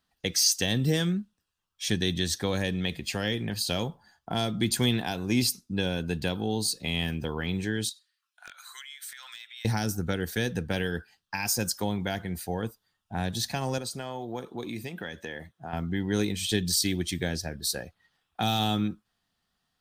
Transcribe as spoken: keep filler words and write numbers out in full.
extend him? Should they just go ahead and make a trade? And if so, uh, between at least the, the Devils and the Rangers, uh, who do you feel maybe has the better fit, the better assets going back and forth? Uh, just kind of let us know what, what you think right there. Um, be really interested to see what you guys have to say. Um,